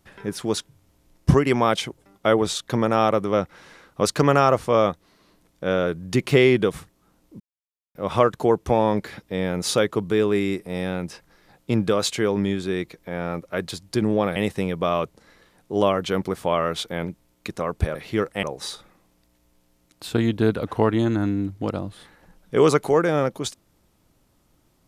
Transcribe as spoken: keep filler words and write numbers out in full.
It was pretty much, I was coming out of the, I was coming out of a, a decade of a hardcore punk and psychobilly and industrial music, and I just didn't want anything about large amplifiers and guitar pedals. Hear pedals. So you did accordion and what else? It was accordion and acoustic.